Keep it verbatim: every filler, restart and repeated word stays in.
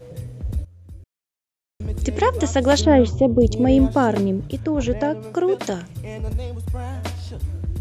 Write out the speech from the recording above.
Ты правда соглашаешься быть моим парнем? И тоже так круто.